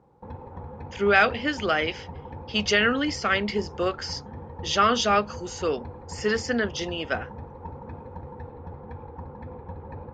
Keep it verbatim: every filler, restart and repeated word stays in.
Throughout his life, he generally signed his books Jean-Jacques Rousseau, Citizen of Geneva.